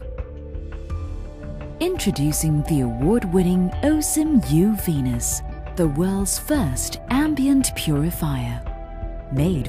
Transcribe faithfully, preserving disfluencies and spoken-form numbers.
Introducing the award-winning OSIM U Venus, the world's first ambient purifier. Made